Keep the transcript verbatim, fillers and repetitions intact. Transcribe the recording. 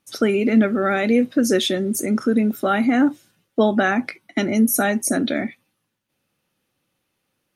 Played in a variety of positions including fly-half, full-back and inside centre.